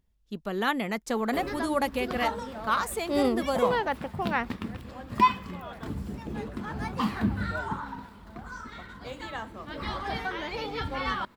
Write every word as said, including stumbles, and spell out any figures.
இப்பெல்லாம் நினைச்ச உடனே புது உடை கேக்குற. காசு எங்க இருந்து வரும்?